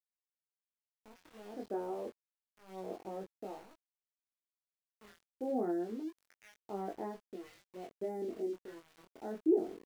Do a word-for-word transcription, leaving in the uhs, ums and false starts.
thought about how our thoughts form our actions that then influence our feelings.